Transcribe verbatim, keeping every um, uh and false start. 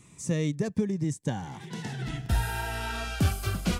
Essaye d'appeler des stars.